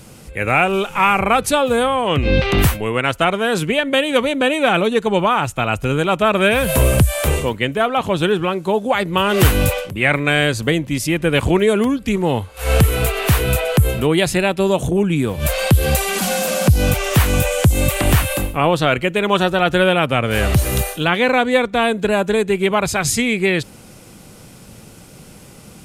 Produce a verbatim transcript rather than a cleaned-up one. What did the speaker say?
¿Qué tal? Arratsaldeon. Muy buenas tardes, bienvenido, bienvenida al Oye Cómo Va hasta las tres de la tarde. ¿Con quién te habla? José Luis Blanco Whiteman. Viernes veintisiete de junio, el último. Luego ya será todo julio. Vamos a ver, ¿qué tenemos hasta las tres de la tarde? La guerra abierta entre Athletic y Barça sigue.